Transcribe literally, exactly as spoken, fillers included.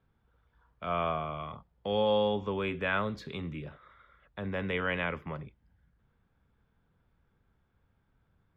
uh, all the way down to India. And then they ran out of money.